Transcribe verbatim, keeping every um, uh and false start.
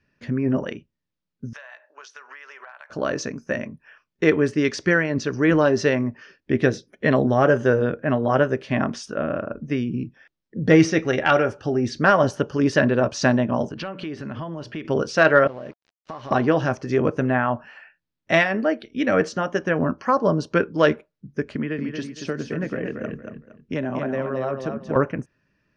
communally that was the really radicalizing thing. It was the experience of realizing, because in a lot of the in a lot of the camps, uh, the basically out of police malice, the police ended up sending all the junkies and the homeless people, et cetera. Like, haha, you'll have to deal with them now. And like, you know, it's not that there weren't problems, but like the community, community just, just sort of integrated, integrated them, them, you know, you and know, they were allowed, allowed to work and